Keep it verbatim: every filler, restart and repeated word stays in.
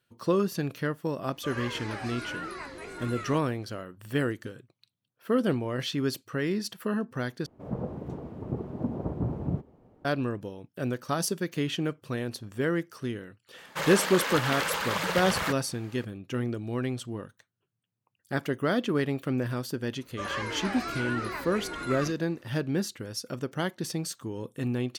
Close and careful observation of nature, and the drawings are very good. Furthermore, she was praised for her practice admirable, and the classification of plants very clear. This was perhaps the best lesson given during the morning's work. After graduating from the House of Education, she became the first resident headmistress of the practicing school in nineteen